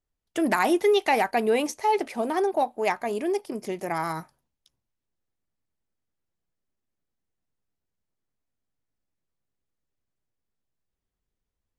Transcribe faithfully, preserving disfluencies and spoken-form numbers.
좀 나이 드니까 약간 여행 스타일도 변하는 것 같고 약간 이런 느낌이 들더라.